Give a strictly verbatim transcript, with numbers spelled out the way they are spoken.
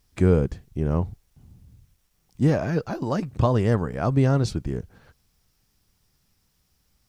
good, you know? Yeah, I, I like polyamory. I'll be honest with you.